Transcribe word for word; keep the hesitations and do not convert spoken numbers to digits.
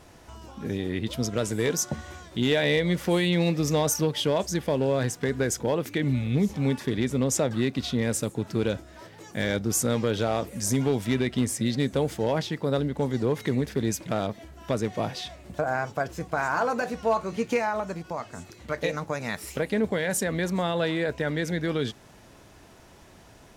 ritmos brasileiros. E a Amy foi em um dos nossos workshops e falou a respeito da escola. Eu fiquei muito, muito feliz. Eu não sabia que tinha essa cultura é, do samba já desenvolvida aqui em Sydney, tão forte. E quando ela me convidou, eu fiquei muito feliz para fazer parte. Para participar. Ala da Pipoca. O que, que é a Ala da Pipoca? Para quem é, não conhece. Para quem não conhece, é a mesma ala aí, tem a mesma ideologia.